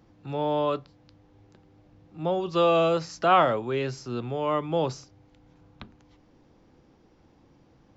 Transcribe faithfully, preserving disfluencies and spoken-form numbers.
Mow, mow the star with more moss.